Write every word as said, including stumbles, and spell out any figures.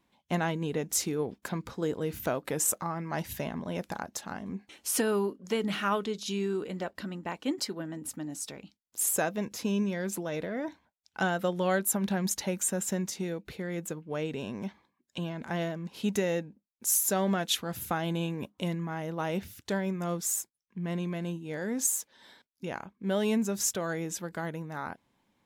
And I needed to completely focus on my family at that time. So then how did you end up coming back into women's ministry? seventeen years later, uh, the Lord sometimes takes us into periods of waiting. And I am, He did so much refining in my life during those many, many years. Yeah, millions of stories regarding that.